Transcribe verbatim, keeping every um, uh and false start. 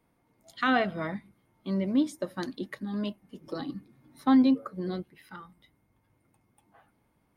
However, in the midst of an economic decline, funding could not be found.